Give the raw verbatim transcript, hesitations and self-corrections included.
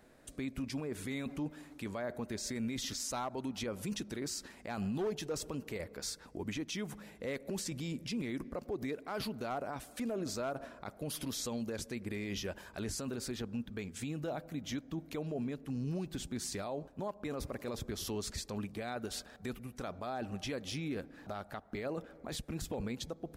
respeito de um evento que vai acontecer neste sábado, dia vinte e três, é a Noite das Panquecas. O objetivo é conseguir dinheiro para poder ajudar a finalizar a construção desta igreja. Alessandra, seja muito bem-vinda. Acredito que é um momento muito especial, não apenas para aquelas pessoas que estão ligadas dentro do trabalho, no dia a dia da capela, mas principalmente da população